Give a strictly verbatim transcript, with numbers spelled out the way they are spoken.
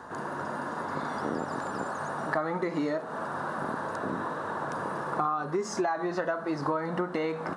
Coming to here, uh, this LabVIEW setup is going to take